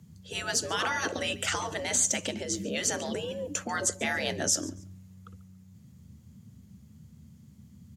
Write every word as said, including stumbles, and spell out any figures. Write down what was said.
He was moderately Calvinistic in his views and leaned towards Arianism.